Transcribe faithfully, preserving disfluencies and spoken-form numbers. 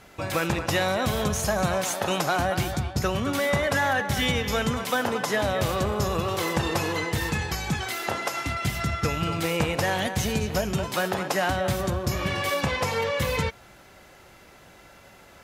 बन जाऊं सांस तुम्हारी, तुम मेरा जीवन बन जाओ, तुम मेरा जीवन बन जाओ।